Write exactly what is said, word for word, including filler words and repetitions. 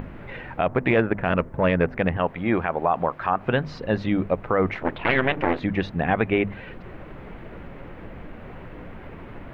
Uh, put together the kind of plan that's going to help you have a lot more confidence as you approach retirement, or as you just navigate